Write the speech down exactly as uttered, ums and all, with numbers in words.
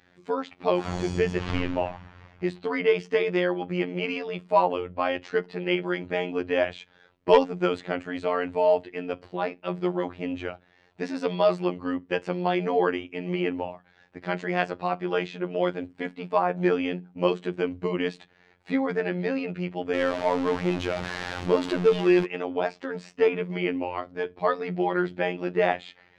First Pope to visit Myanmar. His three-day stay there will be immediately followed by a trip to neighboring Bangladesh. Both of those countries are involved in the plight of the Rohingya. This is a Muslim group that's a minority in Myanmar. The country has a population of more than fifty-five million, most of them Buddhist. Fewer than a million people there are Rohingya. Most of them live in a western state of Myanmar that partly borders Bangladesh.